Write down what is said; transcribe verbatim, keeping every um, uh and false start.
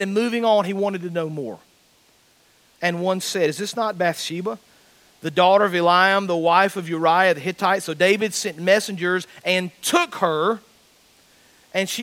And moving on, he wanted to know more. And one said, is this not Bathsheba, the daughter of Eliam, the wife of Uriah the Hittite? So David sent messengers and took her, and she